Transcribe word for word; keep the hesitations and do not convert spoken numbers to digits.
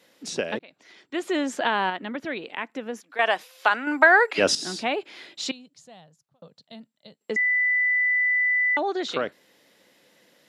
Say. Okay. This is uh, number three, activist Greta Thunberg. Yes. Okay. She says, quote, and it is, how old is she? Correct.